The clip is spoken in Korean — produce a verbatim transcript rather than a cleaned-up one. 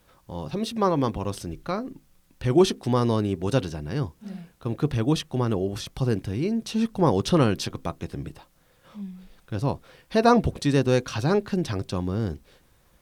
어, 삼십만 원만 벌었으니까 백오십구만 원이 모자르잖아요. 네. 그럼 그 백오십구만의 오십 퍼센트인 칠십구만 오천 원을 지급받게 됩니다. 음. 그래서 해당 복지제도의 가장 큰 장점은